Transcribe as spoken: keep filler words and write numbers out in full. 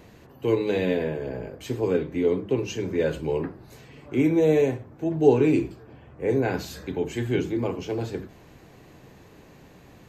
των ε, ψηφοδελτίων, των συνδυασμών, είναι που μπορεί ένας υποψήφιος δήμαρχος, ένας